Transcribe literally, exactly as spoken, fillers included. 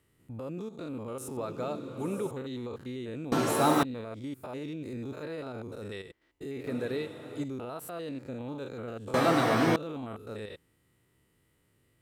ಬಂದೂಕನ್ನು ಬಳಸುವಾಗ ಗುಂಡು ಹೊಡೆಯುವ ಕ್ರಿಯೆಯನ್ನು ಸಾಮಾನ್ಯವಾಗಿ ಫೈರಿಂಗ್ ಎಂದು ಕರೆಯಲಾಗುತ್ತದೆ, ಏಕೆಂದರೆ ಇದು ರಾಸಾಯನಿಕ ನೋದಕಗಳ ಜ್ವಲನವನ್ನು ಮೊದಲು ಮಾಡುತ್ತದೆ.